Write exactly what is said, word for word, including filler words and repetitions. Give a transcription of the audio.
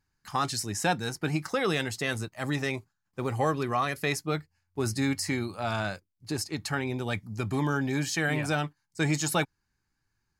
consciously said this, but he clearly understands that everything that went horribly wrong at Facebook was due to uh, just it turning into like the boomer news sharing yeah. zone. So he's just like,